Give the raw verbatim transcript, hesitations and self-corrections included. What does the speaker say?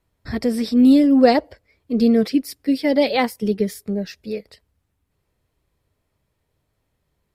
hatte sich Neil Webb in die Notizbücher der Erstligisten gespielt.